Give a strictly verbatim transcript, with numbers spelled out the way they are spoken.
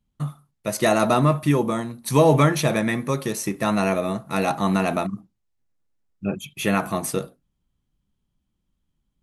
Parce qu'il y a Alabama puis Auburn. Tu vois, Auburn, je savais même pas que c'était en Alabama. à la- en Alabama. Là, Je je viens d'apprendre ça.